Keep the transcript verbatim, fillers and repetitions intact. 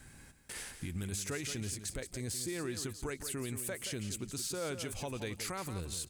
The administration is expecting a series of breakthrough infections with the surge of holiday travelers,